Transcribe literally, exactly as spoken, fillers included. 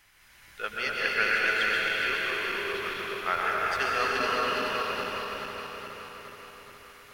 The main difference between two groups are the two